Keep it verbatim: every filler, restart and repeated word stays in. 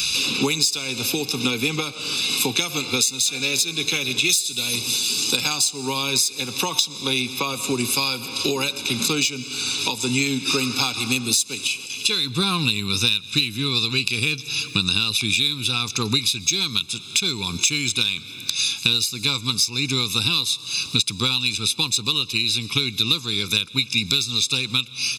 Wednesday, the fourth of November, for government business, and as indicated yesterday, the House will rise at approximately five forty-five or at the conclusion of the new Green Party member's speech. Jerry Brownlee with that preview of the week ahead when the House resumes after a week's adjournment at two on Tuesday. As the government's Leader of the House, Mr Brownlee's responsibilities include delivery of that weekly business statement